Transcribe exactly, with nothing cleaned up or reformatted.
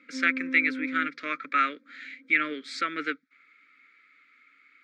The second thing is we kind of talk about, you know, some of the